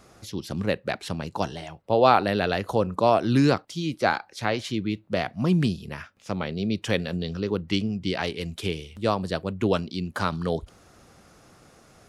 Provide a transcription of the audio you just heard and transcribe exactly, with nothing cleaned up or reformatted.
สูตรสำเร็จแบบสมัยก่อนแล้วเพราะว่าหลายๆคนก็เลือกที่จะใช้ชีวิตแบบไม่มีนะสมัยนี้มีเทรนด์อันนึงเขาเรียกว่า ดิง ดี ไอ เอ็น เค ย่อมาจากว่าดวน Income No